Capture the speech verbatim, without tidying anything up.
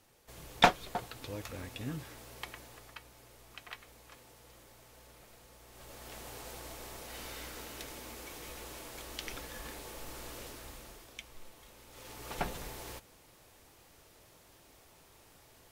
Put the plug back in.